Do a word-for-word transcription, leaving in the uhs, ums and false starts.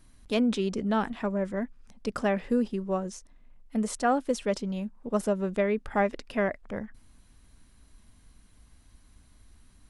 Genji did not, however, declare who he was, and the style of his retinue was of a very private character.